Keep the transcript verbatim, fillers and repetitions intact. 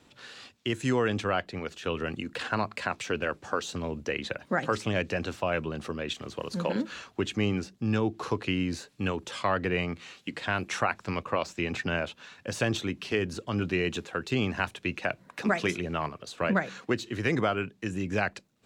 If you are interacting with children, you cannot capture their personal data, right. personally identifiable information is what it's mm-hmm. called, which means no cookies, no targeting. You can't track them across the internet. Essentially, kids under the age of thirteen have to be kept completely right. anonymous, right? right? Which, if you think about it, is the exact